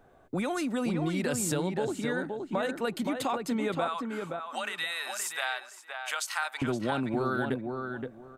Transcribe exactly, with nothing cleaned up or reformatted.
We only really we only need really a syllable need a here, syllable here, Mike. Like, could Mike, you talk, like, to, me you about talk to me about what it is what it that is that just having the just one, having word, one word